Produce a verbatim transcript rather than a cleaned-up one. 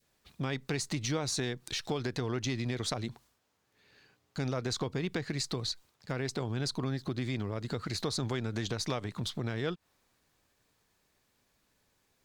mai prestigioase școli de teologie din Ierusalim. Când l-a descoperit pe Hristos, care este omenesc unit cu divinul, adică Hristos în voi nădejdea slavei, cum spunea el,